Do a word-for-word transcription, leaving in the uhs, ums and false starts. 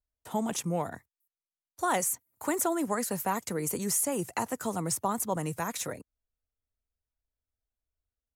so much more. Plus, Quince only works with factories that use safe, ethical, and responsible manufacturing.